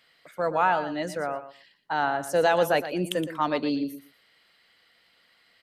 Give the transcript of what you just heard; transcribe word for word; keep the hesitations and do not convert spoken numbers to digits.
for a while in Israel. Uh, so that was like instant comedy.